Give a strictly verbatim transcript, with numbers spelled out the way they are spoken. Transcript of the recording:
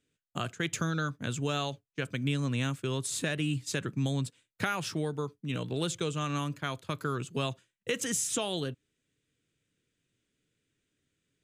Uh, Trey Turner as well. Jeff McNeil in the outfield. Seti, Cedric Mullins, Kyle Schwarber. You know, the list goes on and on. Kyle Tucker as well. It's a solid